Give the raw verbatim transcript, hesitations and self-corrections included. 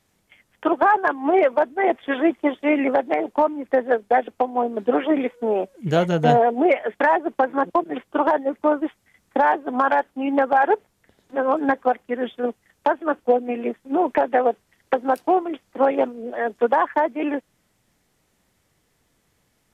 С Турганом мы в одной общежитии жили, в одной комнате даже, по-моему, дружили с ней. Да-да-да. Мы сразу познакомились с Турганом, сразу Марат үйіне барып, он на квартире жил, познакомились. Ну, когда вот познакомились, троем туда ходили.